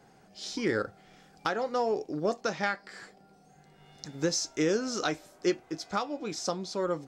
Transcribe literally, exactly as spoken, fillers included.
here. I don't know what the heck this is. I it, it's probably some sort of